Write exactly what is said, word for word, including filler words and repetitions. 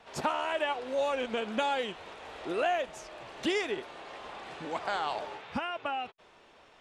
Tied at one in the ninth. Let's get it. Wow. How about